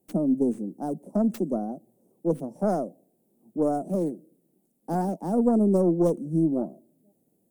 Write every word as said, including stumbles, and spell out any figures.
term vision. I come to God with a heart where, hey, I, I want to know what you want.